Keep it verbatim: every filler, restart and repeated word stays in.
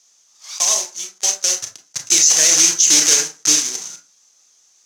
How important is having children to you?